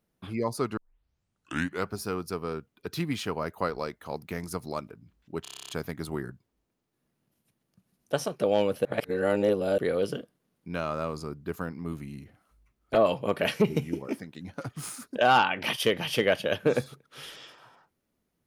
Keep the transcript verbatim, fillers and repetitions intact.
He also directed eight episodes of a, a T V show I quite like called Gangs of London, which I think is weird. That's not the one with the Rene Ladrio, is it? No, that was a different movie. Oh, okay. You are thinking of. Ah, gotcha, gotcha, gotcha.